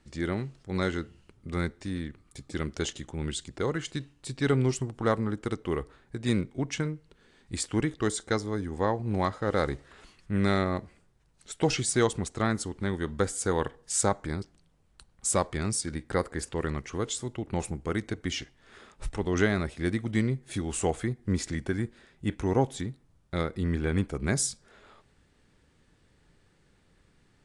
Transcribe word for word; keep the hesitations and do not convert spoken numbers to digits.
Цитирам, понеже да не ти цитирам тежки икономически теории, ще цитирам научно-популярна литература. Един учен, историк, той се казва Ювал Ноа Харари. На сто шейсет и осма страница от неговия бестселър Sapiens, Sapiens или Кратка история на човечеството относно парите пише: в продължение на хиляди години философи, мислители и пророци а, и миленита днес